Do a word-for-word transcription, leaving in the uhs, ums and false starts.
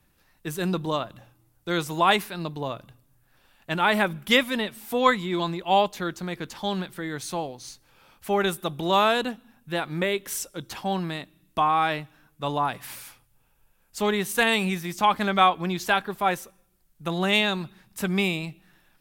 is in the blood. There is life in the blood. And I have given it for you on the altar to make atonement for your souls. For it is the blood that makes atonement by the life. So what he's saying, he's, he's talking about when you sacrifice the lamb to me,